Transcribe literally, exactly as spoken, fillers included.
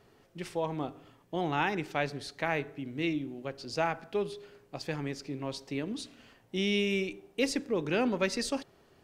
de forma online, faz no Skype, e-mail, WhatsApp, todas as ferramentas que nós temos. E esse programa vai ser sorteado.